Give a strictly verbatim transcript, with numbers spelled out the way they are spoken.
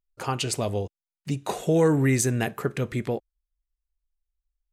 conscious level, the core reason that crypto people